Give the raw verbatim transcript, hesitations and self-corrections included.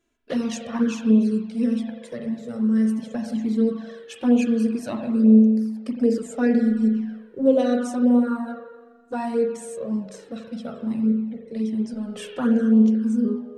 Äh, spanische Musik, die höre ich aktuell irgendwie so am meisten. Ich weiß nicht wieso. Spanische Musik ist auch irgendwie, gibt mir so voll die, die Urlaubs-Sommer-Vibes und macht mich auch immer irgendwie glücklich und so entspannend. Also